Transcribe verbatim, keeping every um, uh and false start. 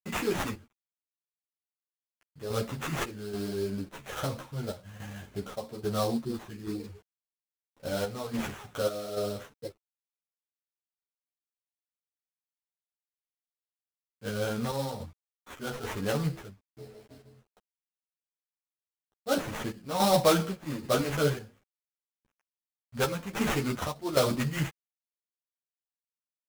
Titi aussi. Yama Titi, c'est le, le petit crapaud là. Le crapaud de Naruto, celui... Euh, non, lui c'est Fuka... Fuka. Euh, non. Celui-là, ça c'est l'ermite. Ouais, c'est... Non, pas le tout petit, pas le messager. Yama Titi, c'est le crapaud là, au début.